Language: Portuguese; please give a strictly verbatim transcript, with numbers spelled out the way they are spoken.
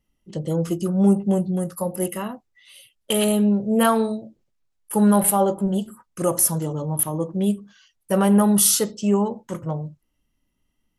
Portanto, é um feitio muito, muito, muito complicado. Eh, não, como não fala comigo, por opção dele, ele não fala comigo, também não me chateou, porque não,